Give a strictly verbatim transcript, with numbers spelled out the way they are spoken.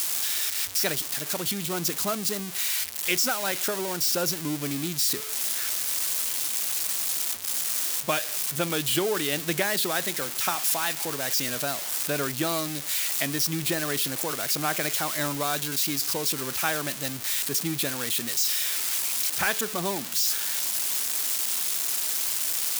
He's got a, had a couple huge runs at Clemson. It's not like Trevor Lawrence doesn't move when he needs to. But the majority, and the guys who I think are top five quarterbacks in the N F L that are young and this new generation of quarterbacks. I'm not going to count Aaron Rodgers. He's closer to retirement than this new generation is. Patrick Mahomes.